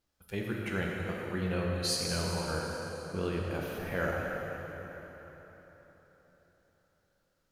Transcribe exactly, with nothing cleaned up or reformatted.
Favorite drink of Reno casino owner William F. Harrah.